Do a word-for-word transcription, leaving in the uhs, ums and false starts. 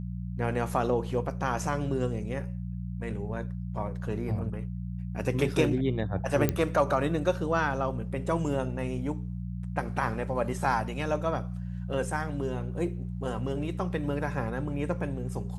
แนวแนวฟาโรห์คิโอปัตตาสร้างเมืองอย่างเงี้ยไม่รู้ว่าพอเคยได้ยินบ้างไหมอาจจะเกมเกมอาจจะเป็นเกมเก่าๆนิดนึงก็คือว่าเราเหมือนเป็นเจ้าเมืองในยุคต่างๆในประวัติศาสตร์อย่างเงี้ยแล้วก็แบบเออสร้างเมืองเอ้ยเมืองนี้ต้องเป็นเมืองทหารนะเมืองนี้ต้องเป็นเมืองสงคราม